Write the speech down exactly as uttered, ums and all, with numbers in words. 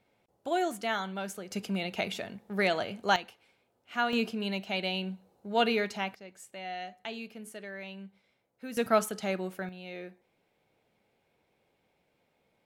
boils down mostly to communication, really. Like, how are you communicating? What are your tactics there? Are you considering who's across the table from you?